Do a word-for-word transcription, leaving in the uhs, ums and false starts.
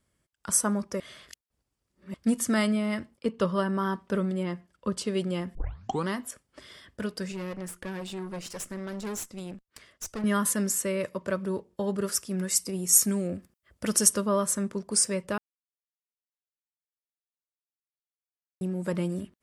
a samoty. Nicméně i tohle má pro mě očividně konec, protože dneska žiju ve šťastném manželství. Splnila jsem si opravdu obrovské množství snů. Procestovala jsem půlku světa mému vedení.